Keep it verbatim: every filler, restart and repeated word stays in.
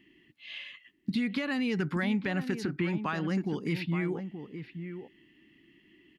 Do you get any of the brain benefits of being bilingual if you... If you